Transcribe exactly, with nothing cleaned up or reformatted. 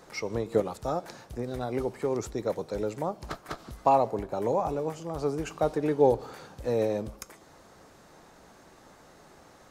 ψωμί και όλα αυτά. Δίνει ένα λίγο πιο ρουστίκ αποτέλεσμα. Πάρα πολύ καλό, αλλά εγώ θέλω να σας δείξω κάτι λίγο... Ε,